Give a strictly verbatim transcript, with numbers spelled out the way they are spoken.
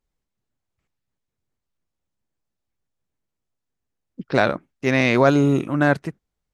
Claro, tiene igual una artista.